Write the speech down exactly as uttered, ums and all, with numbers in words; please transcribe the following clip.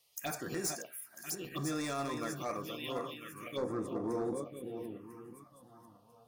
after his death. Emiliano Mercado del Toro over the world.